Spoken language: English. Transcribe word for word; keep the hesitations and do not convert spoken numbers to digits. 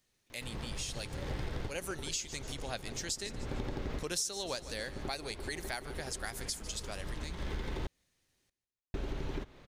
any niche. Like, whatever niche you think people have interest in, put a silhouette there. By the way, Creative Fabrica has graphics for just about everything.